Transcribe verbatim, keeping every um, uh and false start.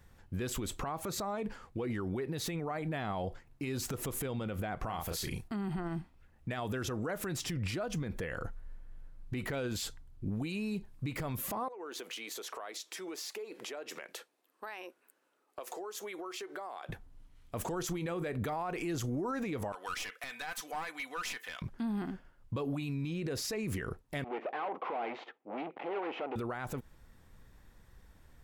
This was prophesied. What you're witnessing right now is the fulfillment of that prophecy. Mm-hmm. Now, there's a reference to judgment there because we become followers of Jesus Christ to escape judgment. Right. Of course, we worship God. Of course, we know that God is worthy of our worship, and that's why we worship him. Mm-hmm. But we need a Savior. And without Christ, we perish under the wrath of